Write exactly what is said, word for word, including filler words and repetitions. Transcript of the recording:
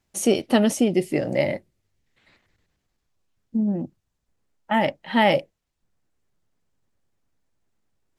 し、楽しいですよね。うん。はい、はい。